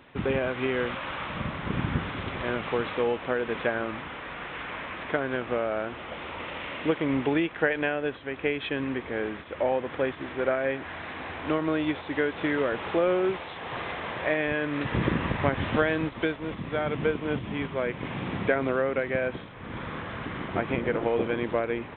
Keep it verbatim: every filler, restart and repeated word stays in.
that they have here, and of course the old part of the town. It's kind of uh, looking bleak right now this vacation because all the places that I normally used to go to are closed, and my friend's business is out of business. He's like down the road, I guess. I can't get a hold of anybody.